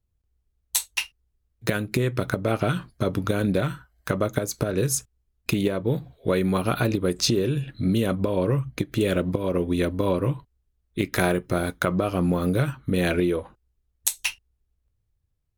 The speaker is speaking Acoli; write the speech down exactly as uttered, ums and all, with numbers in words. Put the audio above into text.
Gang ker pa Kabaka pa Buganda, Kabaka's Palace, kiyabo wa i mwaka alip acel mia aboro ki pyera aboro wiya aboro i kare pa Kabaka Mwanga me aryo.